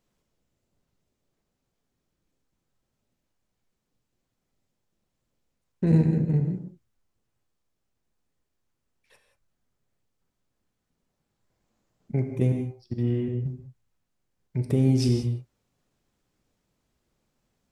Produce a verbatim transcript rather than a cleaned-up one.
Uhum. Entendi. Entendi.